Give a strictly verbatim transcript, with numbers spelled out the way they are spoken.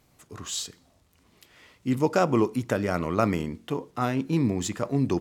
russe. Il vocabolo italiano lamento ha in musica un doppio